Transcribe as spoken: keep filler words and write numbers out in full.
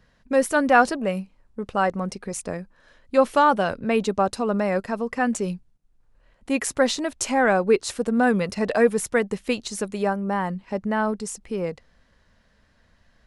"Most undoubtedly," replied Monte Cristo. "Your father, Major Bartolomeo Cavalcanti." The expression of terror which for the moment had overspread the features of the young man had now disappeared.